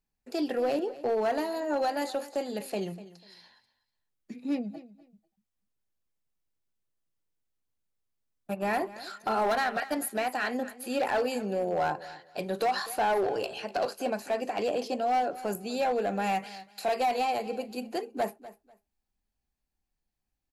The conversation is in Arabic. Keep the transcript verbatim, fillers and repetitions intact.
قريت الرواية ولا ولا شفت الفيلم. بجد. اه، وانا عامة سمعت عنه كتير قوي انه انه تحفة، ويعني حتى اختي لما اتفرجت عليه قالت لي ان هو فظيع، ولما تتفرجي عليه هيعجبك جدا. بس